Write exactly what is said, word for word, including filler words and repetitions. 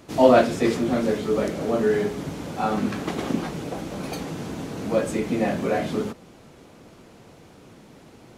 all that to say, sometimes I actually like I wonder if um, what safety net would actually